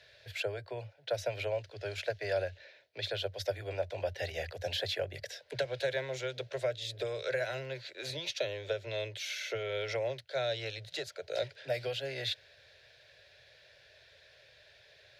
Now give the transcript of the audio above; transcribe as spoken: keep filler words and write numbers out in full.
w przełyku, czasem w żołądku to już lepiej, ale myślę, że postawiłbym na tą baterię jako ten trzeci obiekt. Ta bateria może doprowadzić do realnych zniszczeń wewnątrz żołądka, jelit dziecka, tak? Najgorzej, jeśli